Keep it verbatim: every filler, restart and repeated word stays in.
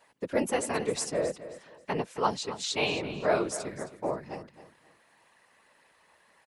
The princess understood, and a flush of shame rose to her forehead.